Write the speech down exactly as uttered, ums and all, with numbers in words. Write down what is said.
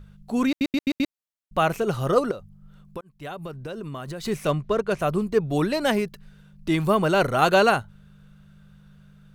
Courier parcel हरवलं पण त्याबद्दल माझ्याशी संपर्क साधून ते बोलले नाहीत तेव्हा मला राग आला.